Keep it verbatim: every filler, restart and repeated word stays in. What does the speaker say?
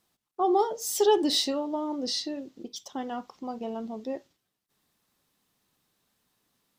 Ama sıra dışı, olağan dışı iki tane aklıma gelen hobi